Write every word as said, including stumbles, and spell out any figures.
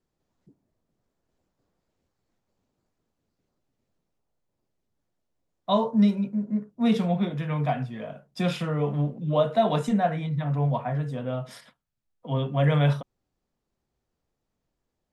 哦，你你你你为什么会有这种感觉？就是我我在我现在的印象中，我还是觉得。